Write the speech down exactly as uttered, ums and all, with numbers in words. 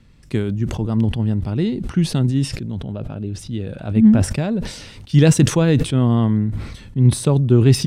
du programme dont on vient de parler, plus un disque dont on va parler aussi avec mmh. Pascal, qui là cette fois est un, une sorte de récit